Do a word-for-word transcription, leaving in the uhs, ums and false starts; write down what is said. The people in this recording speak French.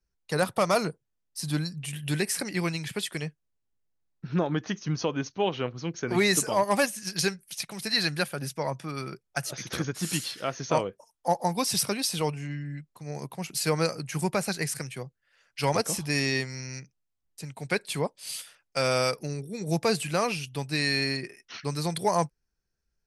qui a l'air pas mal. C'est de, l- du- de l'extrême e-running. Je sais pas si tu connais. Non, mais tu sais que tu me sors des sports, j'ai l'impression que ça Oui, n'existe c'est- pas, hein. en, en fait, j'aime, c'est comme je t'ai dit, j'aime bien faire des sports un peu euh, Ah, c'est atypiques, tu vois. très atypique. Ah, c'est ça, Alors, ouais. en, en gros, si je traduis, c'est genre du, comment, comment je- c'est en mode du repassage extrême, tu vois. Genre en mode, c'est D'accord. des, hum, c'est une compète, tu vois. Euh, on, on repasse du linge dans des, dans des endroits